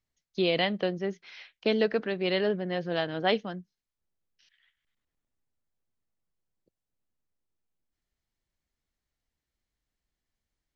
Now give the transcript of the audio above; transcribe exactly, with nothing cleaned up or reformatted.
Quiera, entonces, ¿qué es lo que prefieren los venezolanos? iPhone.